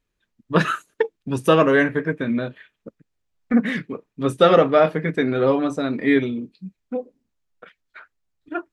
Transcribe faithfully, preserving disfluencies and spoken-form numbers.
بستغرب يعني فكرة إن بستغرب بقى فكرة إن لو مثلا إيه ال...